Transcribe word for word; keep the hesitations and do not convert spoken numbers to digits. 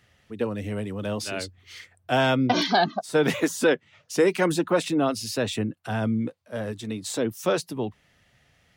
We don't want to hear anyone else's. No. Um, so, so, so here comes the question and answer session, um, uh, Janine. So first of all,